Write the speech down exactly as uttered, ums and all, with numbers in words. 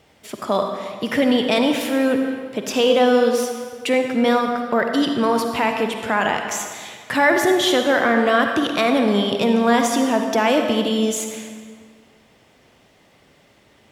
difficult. You couldn't eat any fruit, potatoes, drink milk, or eat most packaged products. Carbs and sugar are not the enemy unless you have diabetes,